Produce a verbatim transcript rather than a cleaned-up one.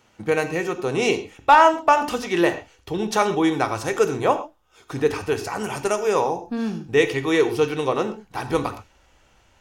남편한테 해줬더니 빵빵 터지길래 동창 모임 나가서 했거든요. 근데 다들 싸늘하더라고요. 음. 내 개그에 웃어주는 거는 남편밖에.